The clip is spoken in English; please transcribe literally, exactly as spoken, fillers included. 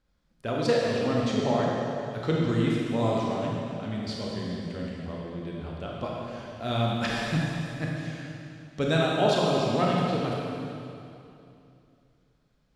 That was it. I was running too hard. I couldn't breathe while I was running. I mean, the smoking and drinking probably didn't help that, but um, but then I also I was running because my